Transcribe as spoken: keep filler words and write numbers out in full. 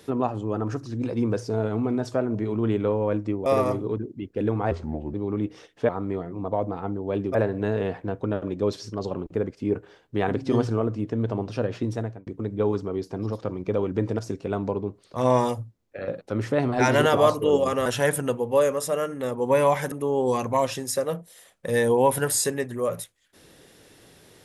انا ملاحظه، انا ما شفتش الجيل القديم، بس هم الناس فعلا بيقولوا لي، اللي هو والدي وكده، اه. بيقولوا بيتكلموا معايا في الموضوع ده، بيقولوا لي في عمي وما بقعد مع عمي ووالدي فعلا ان احنا كنا بنتجوز في سن اصغر من كده بكتير. يعني بكتير، مم. مثلا الولد يتم تمنتاشر عشرين سنه كان بيكون اتجوز، ما بيستنوش اكتر من كده، والبنت نفس الكلام برضو. اه. آه، فمش فاهم هل دي يعني ظروف انا العصر برضو ولا. انا شايف ان بابايا مثلا، بابايا واحد عنده اربعة وعشرين سنة، آه، وهو في نفس السن دلوقتي.